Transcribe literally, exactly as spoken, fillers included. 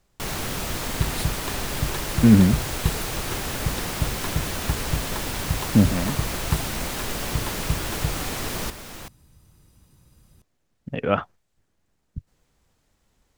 Hı hı. Hı hı. Eyvah.